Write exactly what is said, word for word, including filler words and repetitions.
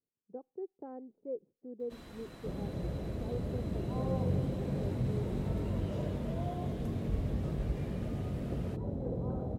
Doctor Tan said students need to have a